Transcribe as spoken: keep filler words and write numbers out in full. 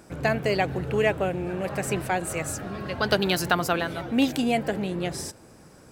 De la cultura con nuestras infancias. ¿De cuántos niños estamos hablando? mil quinientos niños.